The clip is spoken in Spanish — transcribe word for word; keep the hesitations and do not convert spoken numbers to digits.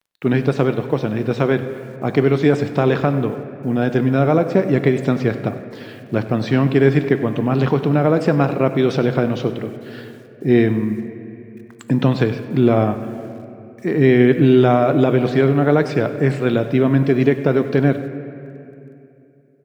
Tú necesitas saber dos cosas. Necesitas saber a qué velocidad se está alejando una determinada galaxia y a qué distancia está. La expansión quiere decir que cuanto más lejos está una galaxia, más rápido se aleja de nosotros. Eh, entonces, la, eh, la, la velocidad de una galaxia es relativamente directa de obtener